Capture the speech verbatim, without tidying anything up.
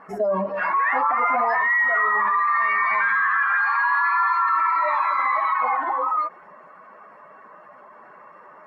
So, thank you for that.